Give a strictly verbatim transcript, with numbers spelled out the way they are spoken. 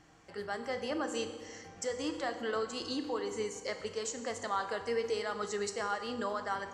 Cycle बंद कर दिया। मजीद जदीद टेक्नोलॉजी ई पॉलिसीज़ एप्लीकेशन का इस्तेमाल करते हुए तेरह मुजरिम इश्तिहारी नौ अदालत